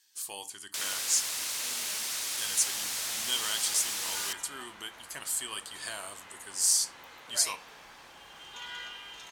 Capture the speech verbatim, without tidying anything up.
fall through the cracks. And it's like you've never actually seen it all the way through, but you kind of feel like you have because you right. saw